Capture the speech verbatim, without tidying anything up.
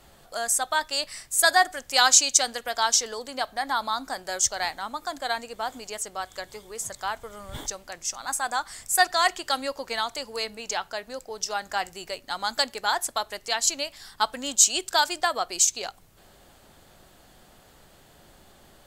सपा के सदर प्रत्याशी चंद्र प्रकाश लोधी ने अपना नामांकन दर्ज कराया। नामांकन कराने के बाद मीडिया से बात करते हुए सरकार पर उन्होंने जमकर निशाना साधा। सरकार की कमियों को गिनाते हुए मीडिया कर्मियों को जानकारी दी गई। नामांकन के बाद सपा प्रत्याशी ने अपनी जीत का भी दावा पेश किया।